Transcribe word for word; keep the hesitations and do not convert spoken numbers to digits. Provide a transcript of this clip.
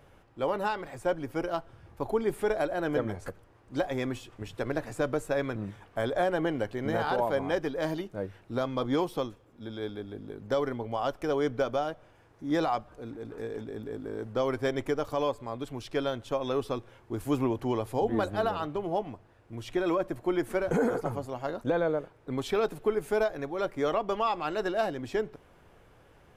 لو انا هعمل حساب لفرقه فكل فرقه قلقانه منك. لا هي مش مش تعمل لك حساب بس يا ايمن، قلقانه منك لان هي عارفه النادي الاهلي أي. لما بيوصل للدوري المجموعات كده ويبدا بقى يلعب الدوري تاني كده خلاص ما عندوش مشكله ان شاء الله يوصل ويفوز بالبطوله. فهم القلق عندهم هم. المشكله الوقت في كل الفرق اصلا فاصله حاجه لا لا لا المشكله الوقت في كل الفرق ان بيقول لك يا رب مع مع النادي الاهلي مش انت.